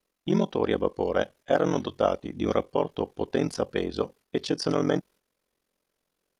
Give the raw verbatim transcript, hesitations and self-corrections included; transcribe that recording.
I motori a vapore erano dotati di un rapporto potenza-peso eccezionalmente